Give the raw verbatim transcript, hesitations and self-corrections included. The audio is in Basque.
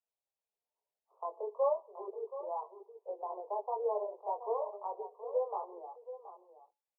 Jateko gutizia eta nekazariarentzako adiskide mamia.